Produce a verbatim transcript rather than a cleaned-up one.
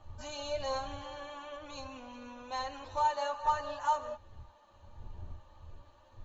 تنزيلا ممن خلق الأرض